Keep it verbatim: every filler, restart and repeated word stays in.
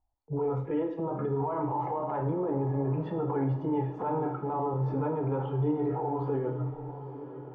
Мы настоятельно призываем посла Танина незамедлительно провести неофициальное пленарное заседание для обсуждения реформы Совета.